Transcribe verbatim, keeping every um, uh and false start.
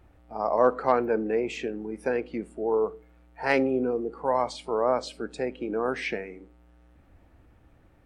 uh, our condemnation. We thank you for hanging on the cross for us, for taking our shame.